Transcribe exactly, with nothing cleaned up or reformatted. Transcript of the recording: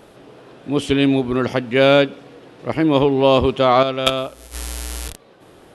مسلم بن الحجاج رحمه الله تعالى